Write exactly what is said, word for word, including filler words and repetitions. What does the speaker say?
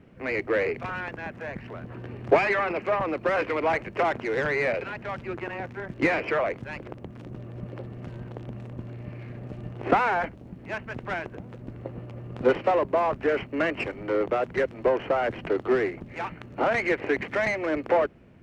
Great. Fine, that's excellent. While you're on the phone, the president would like to talk to you. Here he is. Can I talk to you again after? Yeah, surely. Thank you. Sir? Yes, Mister President. This fellow Bob just mentioned about getting both sides to agree. Yeah. I think it's extremely important